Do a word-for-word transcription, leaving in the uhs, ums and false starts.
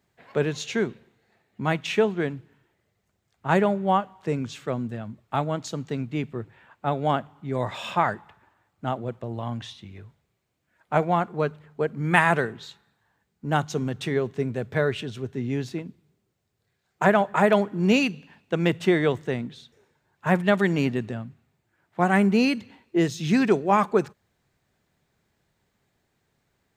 But it's true. My children, I don't want things from them. I want something deeper. I want your heart, not what belongs to you. I want what, what matters, not some material thing that perishes with the using. I don't, I don't need the material things. I've never needed them. What I need is you to walk with